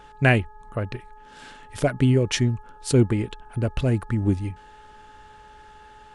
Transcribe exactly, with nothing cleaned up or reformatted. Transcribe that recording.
Nay, cried Dick, if that be your tune, so be it, and a plague be with you.